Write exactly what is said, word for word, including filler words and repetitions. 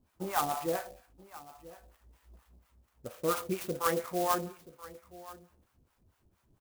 the object, the object. The first piece of brake cord, the brake cord.